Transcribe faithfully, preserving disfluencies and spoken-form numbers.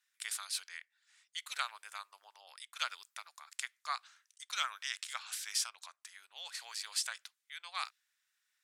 計算書でいくらの値段のものをいくらで売ったのか、結果いくらの利益が発生したのかっていうのを表示をしたいというのが